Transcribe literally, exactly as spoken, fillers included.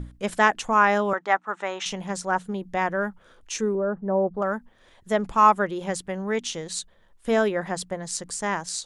if that trial or deprivation has left me better, truer, nobler, then poverty has been riches, failure has been a success.